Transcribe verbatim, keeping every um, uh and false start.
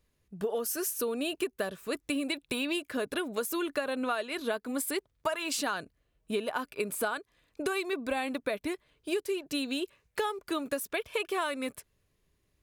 بہٕ اوسُس سونی کہ طرفہٕ تہنٛدِ ٹی وی خٲطرٕ وصوٗل کرن والہِ رقمہٕ سۭتۍ پریشان ییٚلہ اکھ انسان دوٚیمہ برانڈٕ پیٹھٕ یُتھُے ٹی وی کم قۭمتس پیٹھ ہیٚکہ ہا أنتھ۔